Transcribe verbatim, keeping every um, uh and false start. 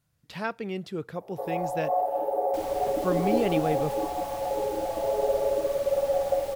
tapping into a couple things that, for me anyway, before